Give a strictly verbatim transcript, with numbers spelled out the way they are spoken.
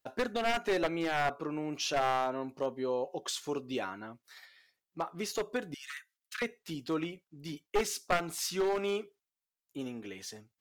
Perdonate la mia pronuncia non proprio oxfordiana, ma vi sto per dire tre titoli di espansioni in inglese.